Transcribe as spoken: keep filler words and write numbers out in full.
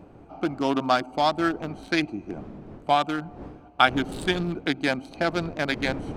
up and go to my father and say to him, Father, I have sinned against heaven and against